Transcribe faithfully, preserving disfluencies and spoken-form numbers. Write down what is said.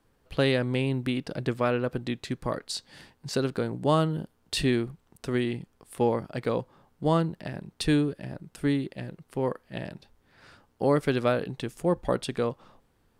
play a main beat, I divide it up into two parts. Instead of going one, two, three, four, I go one and two and three and four and. Or if I divide it into four parts, I go